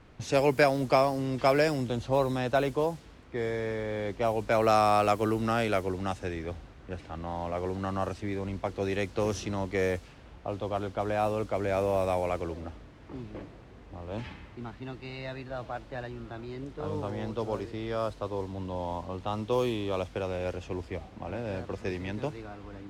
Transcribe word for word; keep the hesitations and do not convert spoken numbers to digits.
Se ha golpeado un, ca un cable, un tensor metálico que, que ha golpeado la, la columna y la columna ha cedido. Ya está, no, la columna no ha recibido un impacto directo, sino que al tocar el cableado, el cableado ha dado a la columna. Uh-huh. ¿Vale? Imagino que habéis dado parte al ayuntamiento. Ayuntamiento, policía, está todo el mundo al tanto y a la espera de resolución, ¿vale? Del procedimiento.